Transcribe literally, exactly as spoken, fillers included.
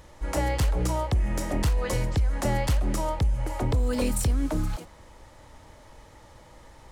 Далеко, улетим далеко, улетим.